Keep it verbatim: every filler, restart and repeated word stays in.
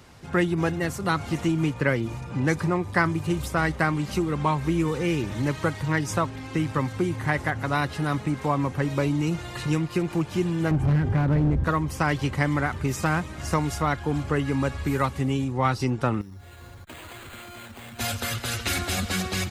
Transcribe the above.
ប្រិយមិត្តអ្នកស្ដាប់ជាទីមេត្រីនៅក្នុងកម្មវិធីផ្សាយតាមវិទ្យុរបស់ វី អូ เอ នៅព្រឹកថ្ងៃសុក្រទី7ខែកក្កដាឆ្នាំពីរពាន់ម្ភៃបីនេះខ្ញុំជើងពូជីននិងសហការីនៃក្រុមផ្សាយជាខេមរៈភាសាសូមស្វាគមន៍ប្រិយមិត្តពីរដ្ឋធានី Washington